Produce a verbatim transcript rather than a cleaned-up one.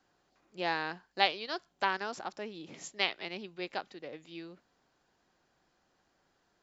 Yeah, like you know Thanos after he snap and then he wake up to that view.